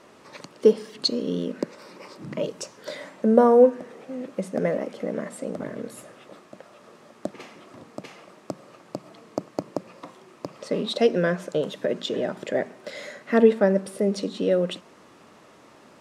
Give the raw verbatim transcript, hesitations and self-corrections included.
fifty-eight. The mole is the molecular mass in grams. So you just take the mass and you just put a G after it. How do we find the percentage yield?